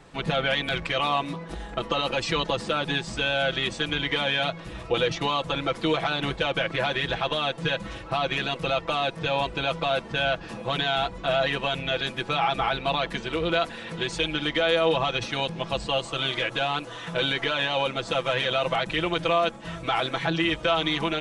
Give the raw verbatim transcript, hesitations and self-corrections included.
متابعينا الكرام، انطلق الشوط السادس لسن القاية والأشواط المفتوحة. نتابع في هذه اللحظات هذه الانطلاقات وانطلاقات هنا أيضا الاندفاع مع المراكز الأولى لسن القاية، وهذا الشوط مخصص للقعدان القاية والمسافة هي الأربعة كيلومترات مع المحلي الثاني هنا